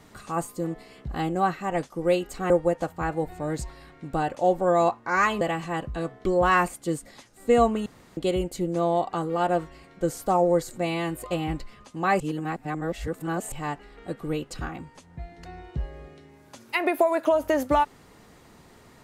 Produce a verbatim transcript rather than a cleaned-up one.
costume. I know I had a great time with the five oh first, but overall I that I had a blast just filming, getting to know a lot of the Star Wars fans, and my camera had a great time. And before we close this vlog,